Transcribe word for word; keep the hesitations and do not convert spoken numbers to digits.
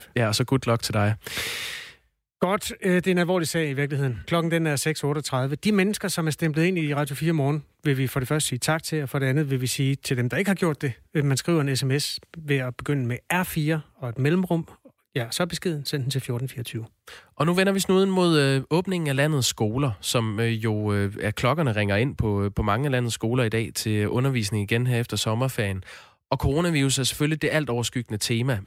ja, så good luck til dig. Godt, det er en alvorlig sag i virkeligheden. Klokken den er seks otteogtredive. De mennesker, som er stemplet ind i Radio fire Morgen, vil vi for det første sige tak til, og for det andet vil vi sige til dem, der ikke har gjort det. Man skriver en sms ved at begynde med R fire og et mellemrum. Ja, så er beskeden. Send den til fjorten fireogtyve. Og nu vender vi snuden mod øh, åbningen af landets skoler, som øh, jo øh, er klokkerne ringer ind på, øh, på mange af landets skoler i dag til undervisning igen her efter sommerferien. Og coronavirus er selvfølgelig det alt overskyggende tema,